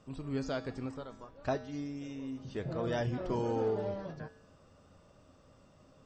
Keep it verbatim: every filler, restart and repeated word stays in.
in sulhu yasa aka ci nasara ba. Kaji Shekau ya hito